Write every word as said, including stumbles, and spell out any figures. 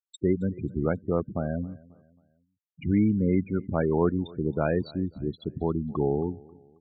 statement to direct our plans, three major priorities for the diocese with supporting goals,